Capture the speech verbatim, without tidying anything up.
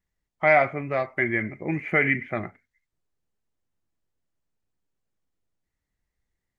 Hayatını dağıtmaya değmez. Onu söyleyeyim sana.